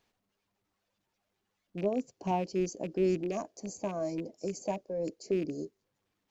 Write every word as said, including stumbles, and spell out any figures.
Both parties agreed not to sign a separate treaty.